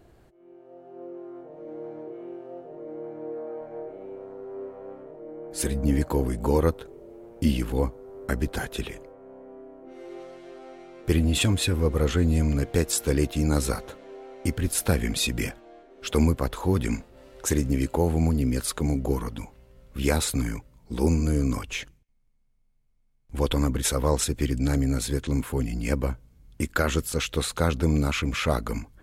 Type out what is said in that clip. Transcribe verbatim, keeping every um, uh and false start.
Средневековый город и его обитатели. Перенесемся воображением на пять столетий назад и представим себе, что мы подходим к средневековому немецкому городу в ясную лунную ночь. Вот он обрисовался перед нами на светлом фоне неба, и кажется, что с каждым нашим шагом